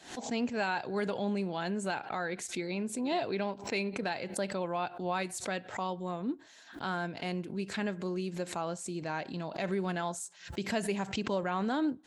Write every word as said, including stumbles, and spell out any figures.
think that we're the only ones that are experiencing it. We don't think that it's like a ro- widespread problem. Um, and we kind of believe the fallacy that, you know, everyone else, because they have people around them,